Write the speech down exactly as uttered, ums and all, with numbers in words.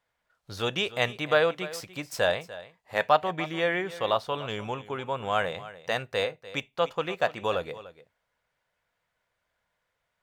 যদি এন্টিবায়টিক চিকিৎসাই হেপাটোবিলিয়াৰীৰ চলাচল নিৰ্মূল কৰিব নোৱাৰে, তেন্তে পিত্তথলী কাটিব লাগে।